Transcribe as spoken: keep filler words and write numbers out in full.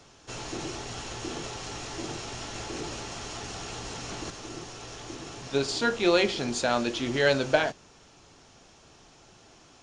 The circulation sound that you hear in the back